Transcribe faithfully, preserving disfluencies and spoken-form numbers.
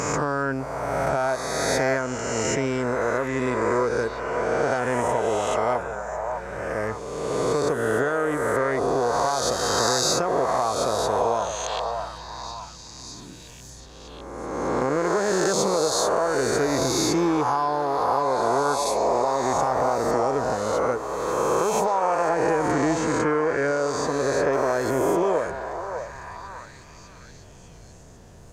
turn, pat, hand, seam, whatever you need to do with it without any trouble whatsoever. Okay? So it's a very, very cool process. It's a very simple process as well. I'm going to go ahead and get some of this started so you can see how, how it works while we talk about a few other things. But first of all, what I'd like to introduce you to is some of the stabilizing fluid.